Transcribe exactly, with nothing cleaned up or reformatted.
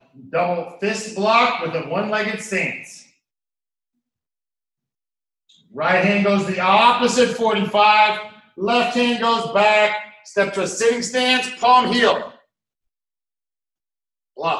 Double fist block with a one-legged stance. Right hand goes the opposite forty-five. Left hand goes back. Step to a sitting stance, palm heel. Block.